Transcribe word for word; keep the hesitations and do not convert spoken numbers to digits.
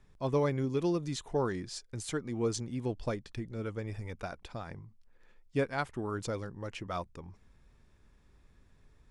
Although I knew little of these quarries, and certainly was an evil plight to take note of anything at that time, yet afterwards I learnt much about them.